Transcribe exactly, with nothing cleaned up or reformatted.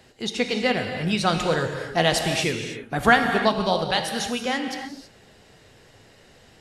is Chicken Dinner, and he's on Twitter at S P Shoot. My friend, good luck with all the bets this weekend.